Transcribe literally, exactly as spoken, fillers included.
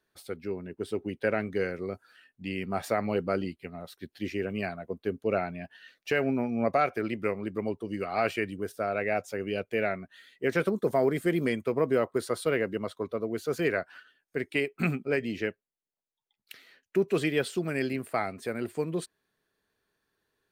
stagione, questo qui Tehran Girl di Masamo Ebali, che è una scrittrice iraniana contemporanea. C'è un, una parte del libro, un libro molto vivace di questa ragazza che vive a Teheran, e a un certo punto fa un riferimento proprio a questa storia che abbiamo ascoltato questa sera, perché lei dice: tutto si riassume nell'infanzia, nel fondo